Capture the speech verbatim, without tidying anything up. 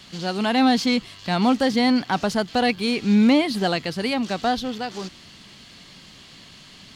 Ens adonarem així que molta gent ha passat per aquí més de la que seríem capaços de...